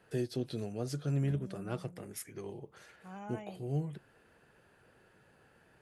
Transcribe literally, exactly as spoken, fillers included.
成長というのを間近にうー見ることはなかったんですけん。ど、もうはい。これ